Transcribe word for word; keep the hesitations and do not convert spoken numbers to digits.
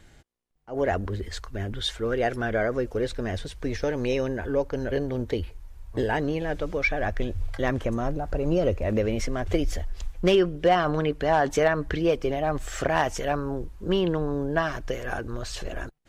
Aura Buzescu mi-a adus flori, iar Marioara Voiculescu mi-a spus, puișor, mi-ai un loc în rândul întâi. La Nila Toboșara, când le-am chemat la premieră, chiar devenisem actriță. Ne iubeam unii pe alții, eram prieteni, eram frați, eram minunată, era atmosfera.